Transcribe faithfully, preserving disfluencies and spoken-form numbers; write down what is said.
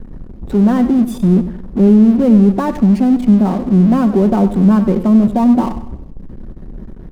祖纳地奇为一位于八重山群岛与纳国岛祖纳北方的荒岛。